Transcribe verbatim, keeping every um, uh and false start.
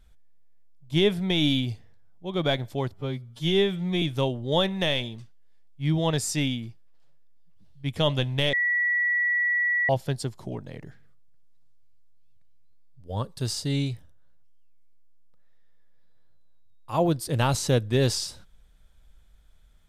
Give me, we'll go back and forth, but give me the one name you want to see become the next offensive coordinator. Want to see? I would, and I said this